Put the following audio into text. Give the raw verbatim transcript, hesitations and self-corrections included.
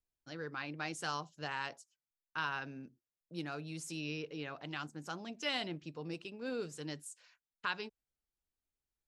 I remind myself that, um, you know, you see, you know, announcements on LinkedIn and people making moves, and it's having